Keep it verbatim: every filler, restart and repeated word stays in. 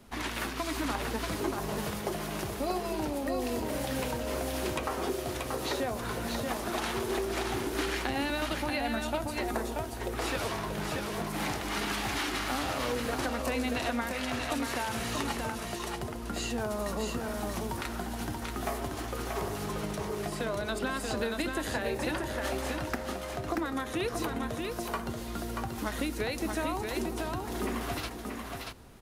Come sono alta? Oh, oh. Zo, zo. En wel de goede emmer, schat. Goede emmer, schat. Zo, zo. Oh, lekker meteen in de emmer. Kom staan, kom staan. Zo, zo. Zo, en als laatste de witte geiten. Kom maar, Margriet. Kom maar, Margriet. Margriet weet het al. Weet het al.